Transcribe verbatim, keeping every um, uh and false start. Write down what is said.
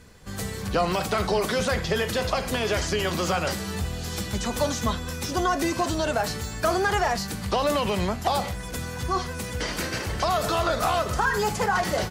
Yanmaktan korkuyorsan kelepçe takmayacaksın Yıldız Hanım. E çok konuşma. Şuradan büyük odunları ver. Kalınları ver. Kalın odun mu? Al. Ah. Al kalın al. Tamam yeter haydi.